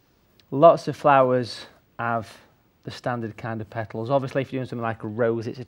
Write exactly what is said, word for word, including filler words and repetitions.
Lots of flowers have the standard kind of petals. Obviously, if you're doing something like a rose, it's a